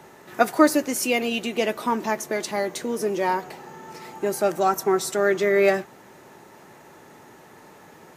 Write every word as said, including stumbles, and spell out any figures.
Of course, with the Sienna, you do get a compact spare tire tools and jack. You also have lots more storage area.